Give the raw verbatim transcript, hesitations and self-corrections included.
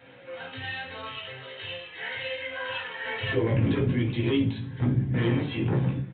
sera peut-être twenty-eight, twenty-six.